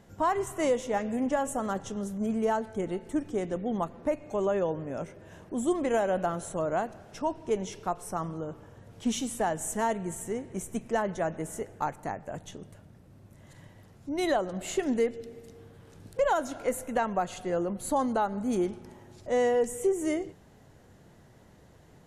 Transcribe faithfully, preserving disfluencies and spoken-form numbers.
Paris'te yaşayan güncel sanatçımız Nil Yalter'i Türkiye'de bulmak pek kolay olmuyor. Uzun bir aradan sonra çok geniş kapsamlı kişisel sergisi İstiklal Caddesi Arter'de açıldı. Nil Hanım, şimdi birazcık eskiden başlayalım, sondan değil. Ee, sizi